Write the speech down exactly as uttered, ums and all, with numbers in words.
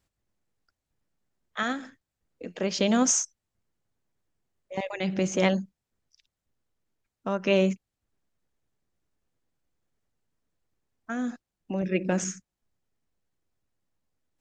Ah, rellenos de algo en especial. Ok. Ah, muy ricos.